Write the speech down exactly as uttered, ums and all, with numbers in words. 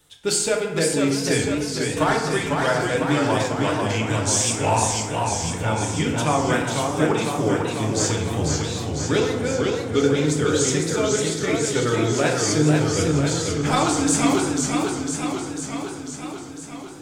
The seven deadly sins by Green Grass and Sloth found the Utah ranks forty-fourth in sinfulness. Really good, but it means there are six other states that are less sinful. How is this? How is this? How is this?